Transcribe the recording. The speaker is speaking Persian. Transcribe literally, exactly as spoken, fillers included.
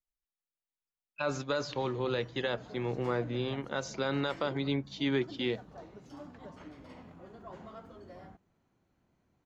از بس هول هولکی رفتیم و اومدیم اصلا نفهمیدیم کی به کیه.